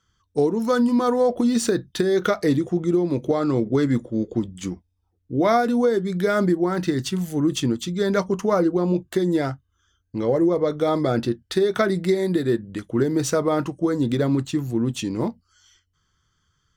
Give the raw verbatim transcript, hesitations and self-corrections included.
Oluvannyuma lw'okuyisa etteeka erikugira omukwano ogw'ebikuukujju, waaliwo ebigambibwa nti ekivvulu kino kigenda kutwalibwa mu Kenya, nga waliwo abagamba nti etteeka ligenderedde kulemesa bantu kwenyigira mu kivvulu kino